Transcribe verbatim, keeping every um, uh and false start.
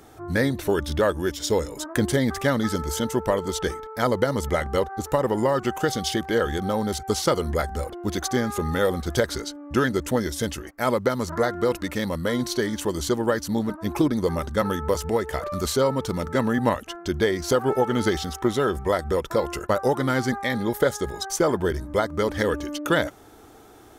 Named for its dark, rich soils, contains counties in the central part of the state. Alabama's Black Belt is part of a larger crescent-shaped area known as the Southern Black Belt, which extends from Maryland to Texas. During the twentieth century, Alabama's Black Belt became a main stage for the civil rights movement, including the Montgomery bus boycott and the Selma to Montgomery March. Today, several organizations preserve Black Belt culture by organizing annual festivals celebrating Black Belt heritage, craft,